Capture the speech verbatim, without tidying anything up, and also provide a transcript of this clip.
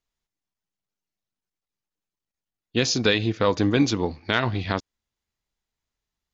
Yesterday he felt invincible, now he has